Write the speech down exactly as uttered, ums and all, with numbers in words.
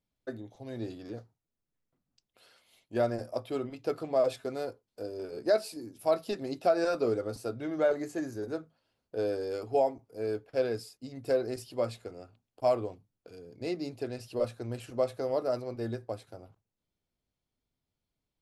gibi konuyla ilgili. Yani atıyorum bir takım başkanı e, gerçi fark etmiyor. İtalya'da da öyle mesela. Dün bir belgesel izledim. E, Juan e, Perez, Inter'in eski başkanı. Pardon. E, neydi Inter'in eski başkanı? Meşhur başkanı vardı. Aynı zamanda devlet başkanı.